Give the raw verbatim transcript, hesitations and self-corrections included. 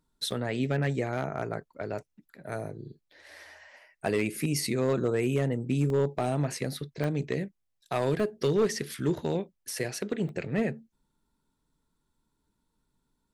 personas iban allá a la, a la, al, al edificio, lo veían en vivo, pam, hacían sus trámites. Ahora todo ese flujo se hace por internet.